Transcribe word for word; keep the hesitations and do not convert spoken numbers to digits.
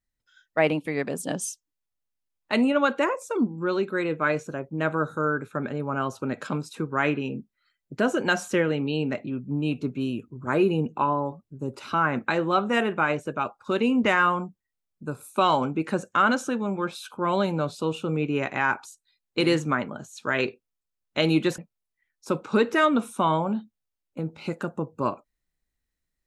writing for your business. And you know what? That's some really great advice that I've never heard from anyone else when it comes to writing. It doesn't necessarily mean that you need to be writing all the time. I love that advice about putting down the phone, because honestly, when we're scrolling those social media apps, it is mindless, right? And you just, so put down the phone and pick up a book.